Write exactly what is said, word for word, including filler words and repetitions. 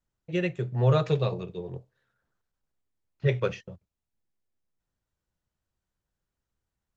gerek yok. Morata da alırdı onu. Tek başına.